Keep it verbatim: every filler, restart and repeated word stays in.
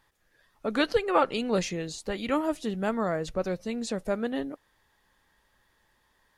A good thing about English is that you don't have to memorize whether things are feminine